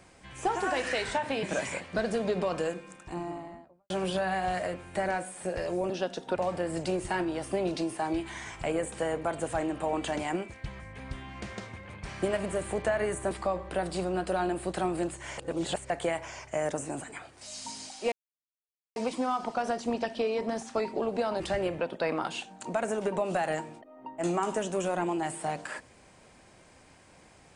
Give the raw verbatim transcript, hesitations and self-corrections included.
Co tutaj w tej szafie imprezy? Bardzo lubię body. Uważam, że teraz łączy rzeczy, które body z jeansami, jasnymi jeansami jest bardzo fajnym połączeniem. Nienawidzę futer, jestem tylko prawdziwym, naturalnym futrem, więc robię takie rozwiązania. Jakbyś miała pokazać mi takie jedne z swoich ulubionych uczenie, które tutaj masz? Bardzo lubię bombery. Mam też dużo ramonesek.